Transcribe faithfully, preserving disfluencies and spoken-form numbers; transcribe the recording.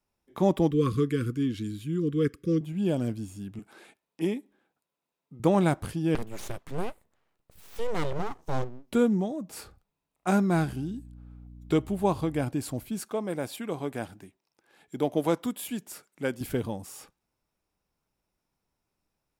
Quand on doit regarder Jésus, on doit être conduit à l'invisible. Et dans la prière du chapelet, finalement, on demande à Marie de pouvoir regarder son fils comme elle a su le regarder. Et donc, on voit tout de suite la différence.